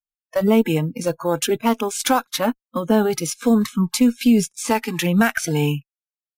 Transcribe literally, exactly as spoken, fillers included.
The labium is a quadripetal structure, although it is formed from two fused secondary maxillae.